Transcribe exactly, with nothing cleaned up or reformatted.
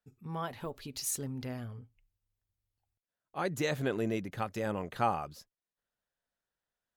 might help you to slim down. I definitely need to cut down on carbs.